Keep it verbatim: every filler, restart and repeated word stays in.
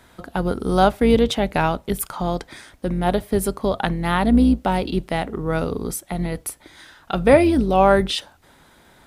I would love for you to check out. It's called The Metaphysical Anatomy by Yvette Rose, and it's a very large